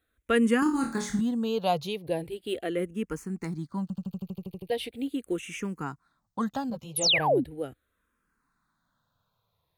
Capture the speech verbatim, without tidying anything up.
पंजाब और कश्मीर में राजीव गांधी की अलहदगी पसंद तहरीकों की शिकनी की कोशिशों का उल्टा नतीजा बरामद हुआ।